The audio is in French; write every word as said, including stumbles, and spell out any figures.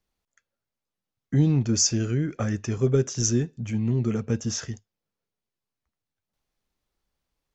Une de ces rues a été rebaptisée du nom de la pâtisserie.